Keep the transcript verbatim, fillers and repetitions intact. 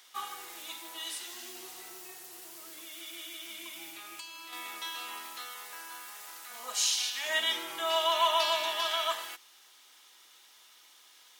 Shenandoah